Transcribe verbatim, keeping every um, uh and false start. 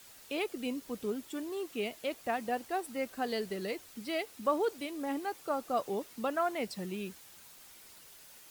एक दिन पुतुल चुन्नीकेँ एकटा डँड़कस देखय लेल देलथि जे बहुत दिन मेहनत कऽ कऽ ओ बनौने छलीह।